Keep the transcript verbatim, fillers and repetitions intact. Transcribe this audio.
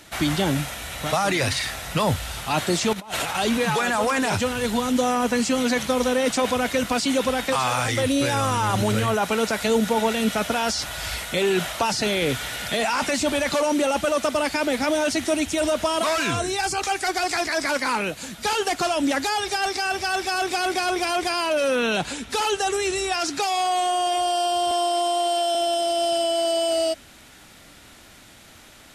Piñán. Varias, no. Atención, ahí vea. Buena, buena. Jonathan jugando, atención, el sector derecho, por aquel pasillo, por aquel Ay, venía. Pero, Muñoz, la pelota quedó un poco lenta atrás. El pase. Eh, atención, viene Colombia, la pelota para James. James al sector izquierdo para ¡Gol! Díaz al gal, gal, gal, gal, gal, gal. Gol de Colombia, gal, gal, gal, gal, gal, gal, gal, gal, gal. Gol de Luis Díaz, gol.